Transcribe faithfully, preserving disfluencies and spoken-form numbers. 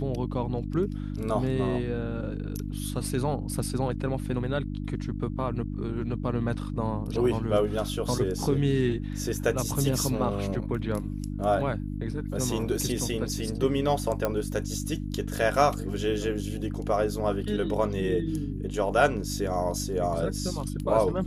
bon record non plus, Non, mais non, non. euh, sa saison, sa saison est tellement phénoménale que tu peux pas ne, euh, ne pas le mettre dans, genre Oui, dans bah le, oui, bien sûr, dans le c'est, c'est, premier, ces la statistiques première marche du sont... podium. Ouais. Ouais, Bah, c'est exactement. une, do- c'est, Question c'est une, c'est une statistique. dominance en termes de statistiques qui est très rare. J'ai j'ai vu des comparaisons avec LeBron et, et Jordan. C'est un, c'est un, Exactement. C'est pas, c'est waouh. même